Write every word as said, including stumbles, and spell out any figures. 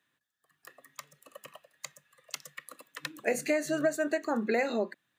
Es que eso es bastante complejo.